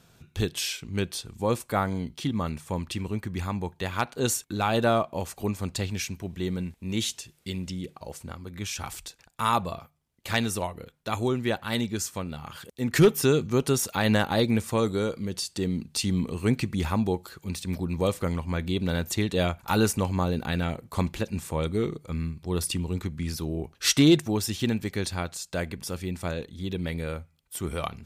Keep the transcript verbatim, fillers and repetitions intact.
Pitch mit Wolfgang Kielmann vom Team Rünkeby Hamburg, der hat es leider aufgrund von technischen Problemen nicht in die Aufnahme geschafft. Aber keine Sorge, da holen wir einiges von nach. In Kürze wird es eine eigene Folge mit dem Team Rünkeby Hamburg und dem guten Wolfgang nochmal geben. Dann erzählt er alles nochmal in einer kompletten Folge, wo das Team Rünkeby so steht, wo es sich hinentwickelt hat. Da gibt es auf jeden Fall jede Menge zu hören.